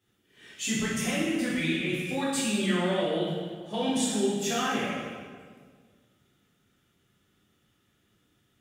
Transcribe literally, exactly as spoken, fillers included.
She pretended to be a fourteen-year-old homeschooled child.